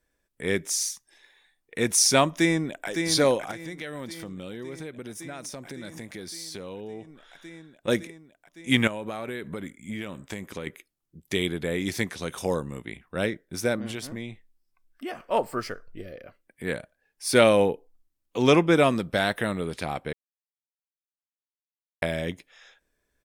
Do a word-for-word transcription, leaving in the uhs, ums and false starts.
It's it's something. So I think everyone's familiar with it, but it's not something I think is so like you know about it, but you don't think like day to day. You think like horror movie, right? Is that mm-hmm. just me? Yeah. Oh, for sure. Yeah, yeah, yeah. So a little bit on the background of the topic.